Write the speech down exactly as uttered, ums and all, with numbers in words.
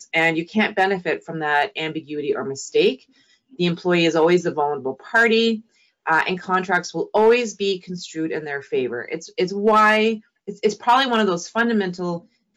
and you can't benefit from that ambiguity or mistake. The employee is always the vulnerable party, uh, and contracts will always be construed in their favor. It's, it's why, it's, it's probably one of those fundamental